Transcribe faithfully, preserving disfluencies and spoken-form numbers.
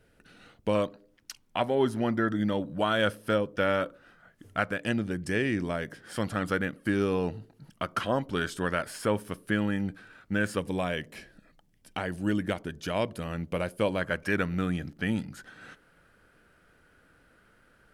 But I've always wondered, you know, why I felt that at the end of the day, like sometimes I didn't feel accomplished, or that self-fulfillingness of like, I really got the job done, but I felt like I did a million things.